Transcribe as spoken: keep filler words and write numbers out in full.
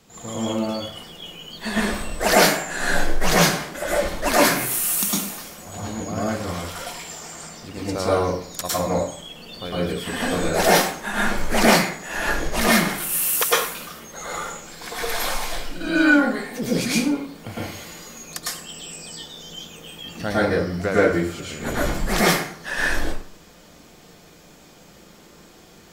Can get very frustrating.